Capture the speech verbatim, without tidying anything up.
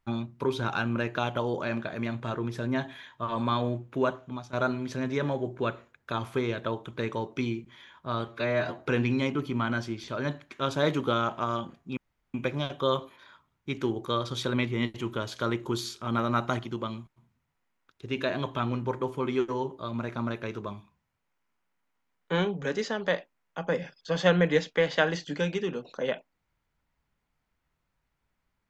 perusahaan mereka atau U M K M yang baru misalnya uh, mau buat pemasaran, misalnya dia mau buat kafe atau kedai kopi, uh, kayak brandingnya itu gimana sih? Soalnya uh, saya juga uh, impact-nya ke itu ke sosial medianya juga sekaligus uh, nata-nata gitu Bang. Jadi kayak ngebangun portofolio uh, mereka-mereka itu Bang. Hmm, berarti sampai apa ya? Sosial media spesialis juga gitu dong, kayak